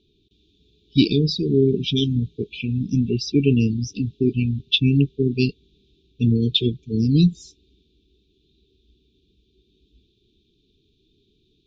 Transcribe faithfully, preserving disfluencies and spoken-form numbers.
He also wrote genre fiction under pseudonyms including Chan Corbett and Richard Glamis.